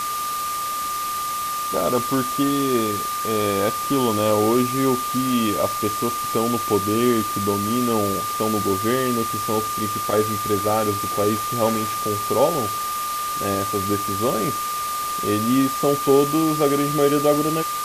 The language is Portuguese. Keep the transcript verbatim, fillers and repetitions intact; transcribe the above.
Cara, porque é aquilo, né? Hoje o que as pessoas que estão no poder, que dominam, que estão no governo, que são os principais empresários do país que realmente controlam, né, essas decisões, eles são todos, a grande maioria do agronegócio.